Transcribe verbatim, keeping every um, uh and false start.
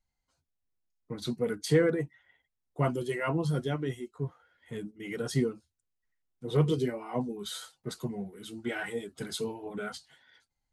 Pues súper chévere. Cuando llegamos allá a México, en migración, nosotros llevábamos, pues como es un viaje de tres horas,